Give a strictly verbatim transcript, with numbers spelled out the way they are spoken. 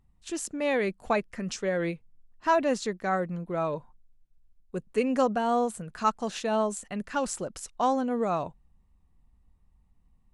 Just Mary quite contrary, how does your garden grow? With dingle bells and cockle shells and cowslips all in a row.